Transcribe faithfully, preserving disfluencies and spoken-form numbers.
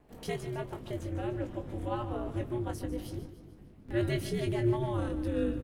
pied d'immeuble par pied d'immeuble pour pouvoir euh, répondre à ce défi. Le défi également euh, de